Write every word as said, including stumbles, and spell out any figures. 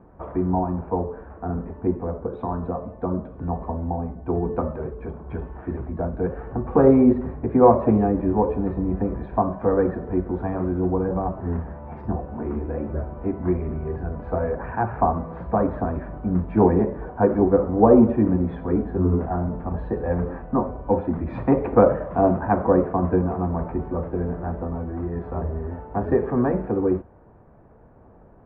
Be mindful. Um, if people have put signs up, don't knock on my door, don't do it, just, just physically don't do it. And please, if you are teenagers watching this and you think it's fun to throw eggs at people's houses or whatever, mm. it's not really, it really isn't. So have fun, stay safe, enjoy it. Hope you'll get way too many sweets and um, kind of sit there and not obviously be sick, but um, have great fun doing it. I know my kids love doing it and have done over the years. So that's it from me for the week.